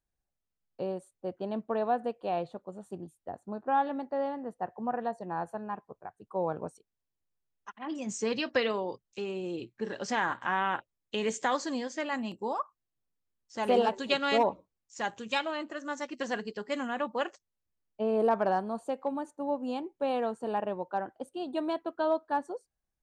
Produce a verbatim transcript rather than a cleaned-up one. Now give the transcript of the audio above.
este, tienen pruebas de que ha hecho cosas ilícitas. Muy probablemente deben de estar como relacionadas al narcotráfico o algo así. Ay, ¿en serio? Pero, eh, o sea, a, ¿el Estados Unidos se la negó? O sea, le Se dijo, la tú ya no, en- o quitó. sea, tú ya no entras más aquí, pero se la quitó que en un aeropuerto. Eh, la verdad no sé cómo estuvo bien, pero se la revocaron. Es que yo me ha tocado casos